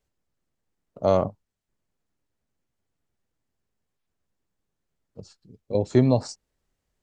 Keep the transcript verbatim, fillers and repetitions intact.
اه. بس هو في منصة